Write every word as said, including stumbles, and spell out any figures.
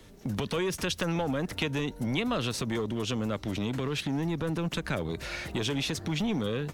Bo to jest też ten moment, kiedy nie ma, że sobie odłożymy na później, bo rośliny nie będą czekały. Jeżeli się spóźnimy,